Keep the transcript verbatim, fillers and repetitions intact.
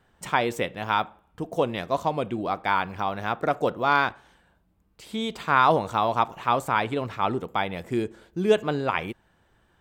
ชัยเสร็จนะครับทุกคนเนี่ยก็เข้ามาดูอาการเขานะครับปรากฏว่าที่เท้าของเขาครับเท้าซ้ายที่รองเท้าหลุดออกไปเนี่ยคือเลือดมันไหล